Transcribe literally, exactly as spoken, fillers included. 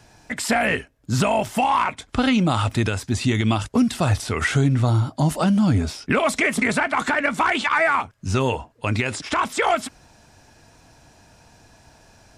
Excel, sofort! Prima habt ihr das bis hier gemacht. Und weil's so schön war, auf ein neues. Los geht's, ihr seid doch keine Weicheier! So, und jetzt Stations...